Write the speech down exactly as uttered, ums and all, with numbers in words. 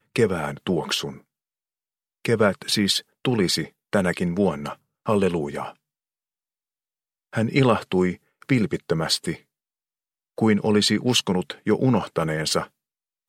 kevään tuoksun. Kevät siis tulisi tänäkin vuonna, hallelujaa. Hän ilahtui vilpittömästi, kuin olisi uskonut jo unohtaneensa,